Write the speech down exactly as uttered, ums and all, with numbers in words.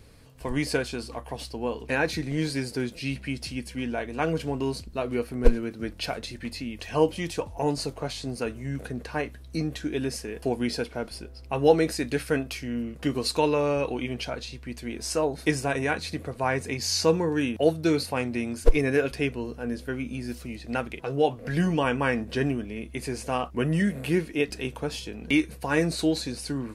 for researchers across the world. It actually uses those G P T three like language models like we are familiar with with ChatGPT to help you to answer questions that you can type into Elicit for research purposes. And what makes it different to Google Scholar or even ChatGPT three itself is that it actually provides a summary of those findings in a little table and is very easy for you to navigate. And what blew my mind genuinely it is that when you give it a question, it finds sources through